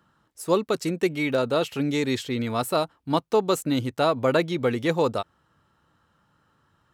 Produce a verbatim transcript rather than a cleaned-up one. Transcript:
ಸ್ವಲ್ಪ ಚಿಂತೆಗೀಡಾದ ಶೃಂಗೇರಿ ಶ್ರೀನಿವಾಸ ಮತ್ತೊಬ್ಬ ಸ್ನೇಹಿತ ಬಡಗಿ ಬಳಿಗೆ ಹೋದ.